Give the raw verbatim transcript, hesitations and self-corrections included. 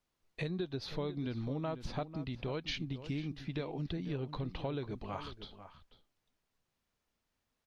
Ende des folgenden Monats hatten die Deutschen die Gegend wieder unter ihre Kontrolle gebracht.